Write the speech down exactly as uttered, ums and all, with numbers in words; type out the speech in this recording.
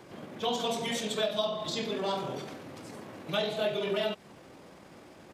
John's contribution to our club is simply remarkable. He made his day going round